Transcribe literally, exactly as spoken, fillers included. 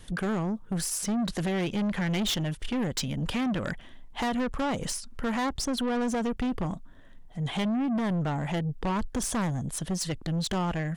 girl, who seemed the very incarnation of purity and candor, had her price, perhaps as well as other people, and Henry Dunbar had bought the silence of his victim's daughter.